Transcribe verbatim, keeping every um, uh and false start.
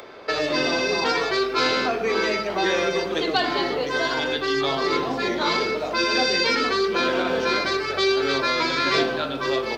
C'est pas le fait que ça. Le dimanche. Alors,